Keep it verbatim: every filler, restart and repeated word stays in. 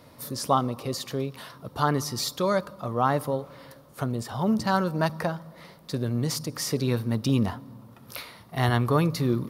of Islamic history upon his historic arrival from his hometown of Mecca to the mystic city of Medina. And I'm going to